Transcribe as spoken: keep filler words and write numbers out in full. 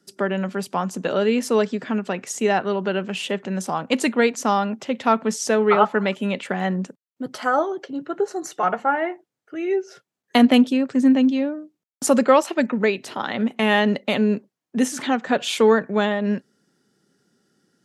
burden of responsibility. So like you kind of like see that little bit of a shift in the song. It's a great song. TikTok was so real oh. for making it trend. Mattel, can you put this on Spotify, please? And thank you, please and thank you. So the girls have a great time, and and this is kind of cut short when